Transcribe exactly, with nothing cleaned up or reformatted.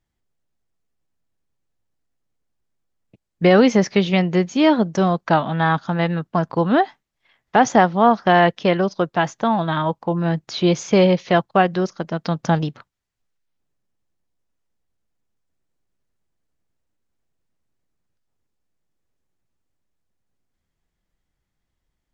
Ben oui, c'est ce que je viens de dire. Donc, euh, on a quand même un point commun. Va savoir euh, quel autre passe-temps on a en commun. Tu essaies de faire quoi d'autre dans ton temps libre?